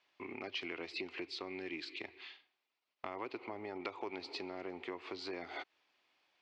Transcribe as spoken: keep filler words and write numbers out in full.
начали расти инфляционные риски. А в этот момент доходности на рынке О Ф З